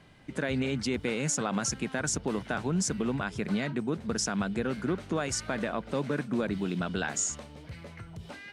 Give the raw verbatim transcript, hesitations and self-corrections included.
Trainee J P E selama sekitar sepuluh tahun sebelum akhirnya debut bersama girl group Twice pada Oktober dua ribu lima belas.